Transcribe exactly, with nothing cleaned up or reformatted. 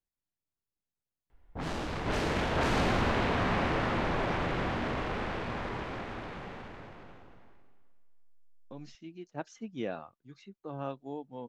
음식이 잡식이야. 육식도 하고 뭐